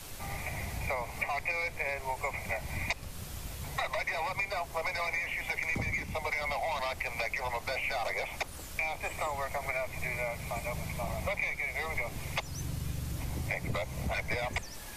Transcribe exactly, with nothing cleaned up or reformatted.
So I'll do it and we'll go from there. All right, bud, yeah, let me know. Let me know any issues. If you need me to get somebody on the horn, I can uh, give them a best shot, I guess. Yeah, if this don't work, I'm going to have to do that and find out what's going on. Okay, good. Here we go. Thanks, bud. All right, yeah.